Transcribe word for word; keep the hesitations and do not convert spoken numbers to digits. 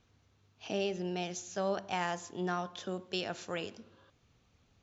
He is made so as not to be afraid.